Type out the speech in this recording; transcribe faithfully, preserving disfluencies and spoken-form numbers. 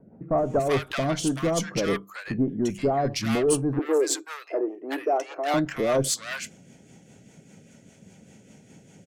five dollars sponsored job credit to get your job more visibility at Indeed dot com slash